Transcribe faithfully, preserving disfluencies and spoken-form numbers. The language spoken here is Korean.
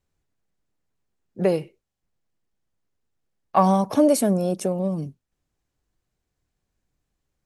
네. 아, 컨디션이 좀,